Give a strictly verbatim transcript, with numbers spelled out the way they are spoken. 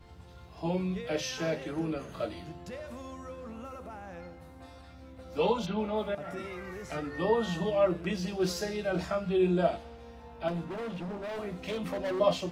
هم الشاكرون القليل. Those who know that and those who are busy with saying Alhamdulillah and those who know it came from Allah subhanahu